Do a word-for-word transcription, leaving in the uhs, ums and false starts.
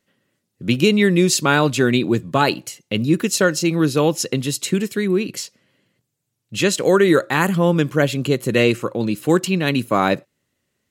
Begin your new smile journey with Byte, and you could start seeing results in just two to three weeks. Just order your at-home impression kit today for only fourteen ninety-five